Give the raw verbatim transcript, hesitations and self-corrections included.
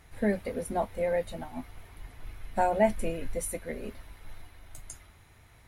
proved it was not the original. Bauletti disagreed.